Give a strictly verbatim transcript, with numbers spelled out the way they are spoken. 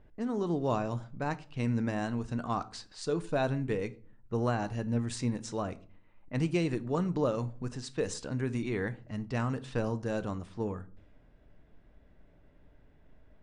In a little while back came the man with an ox so fat and big the lad had never seen its like, and he gave it one blow with his fist under the ear, and down it fell dead on the floor.